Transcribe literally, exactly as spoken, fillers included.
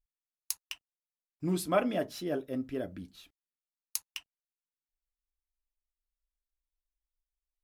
Nus mar mia achiel en piero abich.